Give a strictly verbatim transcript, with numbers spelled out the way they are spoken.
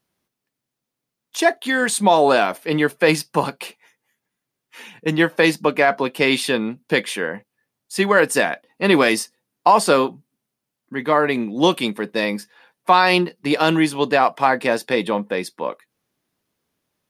check your small f in your Facebook, in your Facebook application picture. See where it's at. Anyways, also regarding looking for things, find the Unreasonable Doubt podcast page on Facebook.